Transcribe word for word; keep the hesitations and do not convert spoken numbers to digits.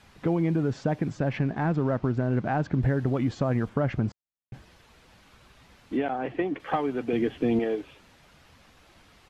going into the second session as a representative as compared to what you saw in your freshman season? Yeah, I think probably the biggest thing is